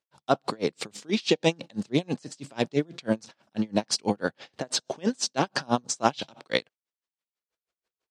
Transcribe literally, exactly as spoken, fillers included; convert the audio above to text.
upgrade for free shipping and three sixty-five day returns on your next order. That's quince.com slash upgrade.